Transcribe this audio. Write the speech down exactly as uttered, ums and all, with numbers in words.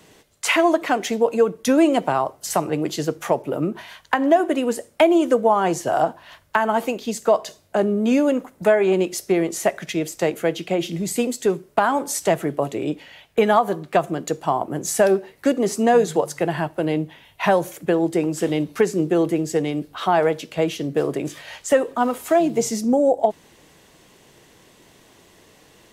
tell the country what you're doing about something which is a problem. And nobody was any the wiser. And I think he's got a new and very inexperienced Secretary of State for Education who seems to have bounced everybody in other government departments. So goodness knows what's going to happen in health buildings and in prison buildings and in higher education buildings. So I'm afraid this is more of